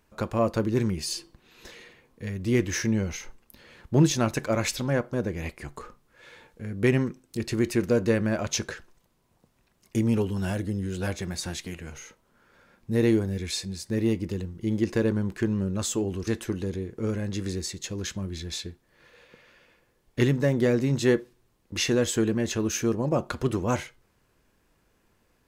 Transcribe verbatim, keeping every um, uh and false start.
kapağı atabilir miyiz e, diye düşünüyor. Bunun için artık araştırma yapmaya da gerek yok. E, benim Twitter'da D M açık. Emin olun her gün yüzlerce mesaj geliyor. Nereyi önerirsiniz? Nereye gidelim? İngiltere mümkün mü? Nasıl olur? Vize türleri, öğrenci vizesi, çalışma vizesi. Elimden geldiğince bir şeyler söylemeye çalışıyorum ama kapı duvar.